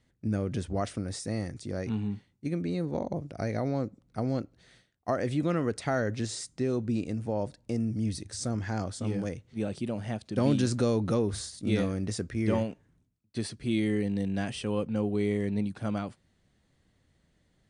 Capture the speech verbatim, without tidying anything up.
no, just watch from the stands. You like, mm-hmm. you can be involved. I, I want, I want, or if you're gonna retire, just still be involved in music somehow, some yeah. way. Be like, you don't have to. Don't be, just go ghost, you yeah. know, and disappear. Don't disappear and then not show up nowhere, and then you come out